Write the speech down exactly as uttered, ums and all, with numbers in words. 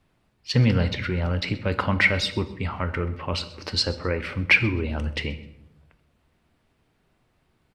Simulated reality, by contrast, would be hard or impossible to separate from true reality.